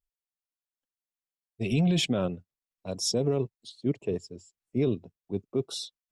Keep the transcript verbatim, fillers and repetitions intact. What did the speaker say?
The Englishman had several suitcases filled with books.